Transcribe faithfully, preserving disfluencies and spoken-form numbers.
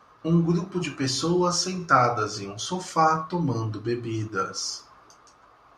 Um grupo de pessoas sentadas em um sofá tomando bebidas.